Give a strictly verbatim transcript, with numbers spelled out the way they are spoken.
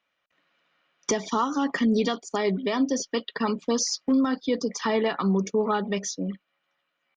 Der Fahrer kann jederzeit während des Wettkampfes unmarkierte Teile am Motorrad wechseln.